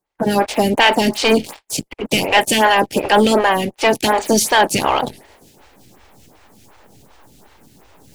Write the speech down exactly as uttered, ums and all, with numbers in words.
朋友圈，大家去去点个赞啊，评个论啊，就当是社交了。